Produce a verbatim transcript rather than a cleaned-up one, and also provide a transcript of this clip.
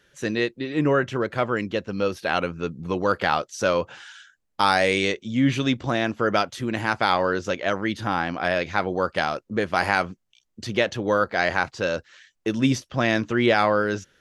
and it in order to recover and get the most out of the, the workout. So I usually plan for about two and a half hours. Like every time I like, have a workout, if I have to get to work, I have to at least plan three hours